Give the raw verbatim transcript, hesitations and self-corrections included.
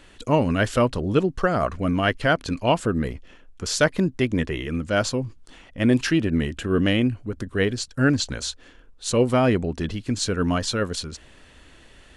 Oh, and I felt a little proud when my captain offered me the second dignity in the vessel and entreated me to remain with the greatest earnestness. So valuable did he consider my services.